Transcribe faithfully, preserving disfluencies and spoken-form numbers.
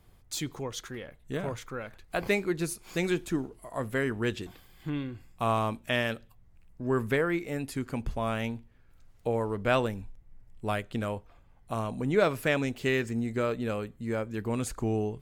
to course correct. Yeah. Course correct. I think we're just things are too are very rigid, hmm. um, and we're very into complying or rebelling. Like you know, um, when you have a family and kids, and you go, you know, you have you're going to school,